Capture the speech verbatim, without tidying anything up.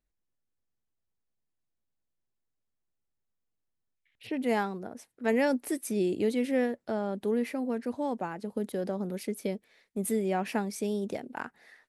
是这样的，反正自己尤其是，呃，独立生活之后吧，就会觉得很多事情你自己要上心一点吧。